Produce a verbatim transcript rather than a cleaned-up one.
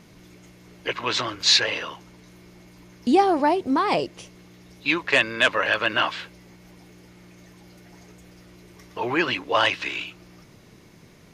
It was on sale. Yeah, right, Mike. You can never have enough. Oh, really, wifey?